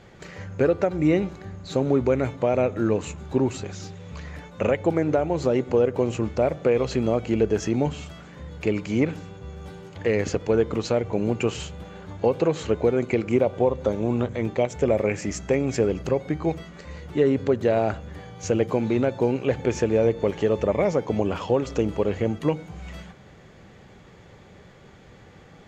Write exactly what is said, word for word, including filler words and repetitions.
pero también son muy buenas para los cruces. Recomendamos ahí poder consultar, pero si no, aquí les decimos que el Gear eh, se puede cruzar con muchos otros. Recuerden que el Gear aporta en un encaste la resistencia del trópico, y ahí pues ya se le combina con la especialidad de cualquier otra raza, como la Holstein, por ejemplo.